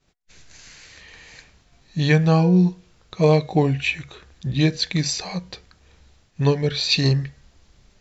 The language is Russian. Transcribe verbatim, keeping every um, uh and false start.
янаул колокольчик детский сад номер семь